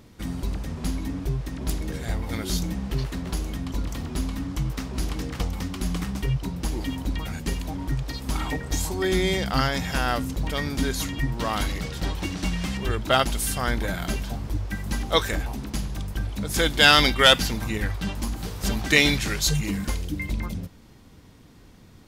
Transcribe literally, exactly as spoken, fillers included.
Yeah, we're gonna. Hopefully, I have done this right. We're about to find out. Okay, let's head down and grab some gear. Some dangerous gear.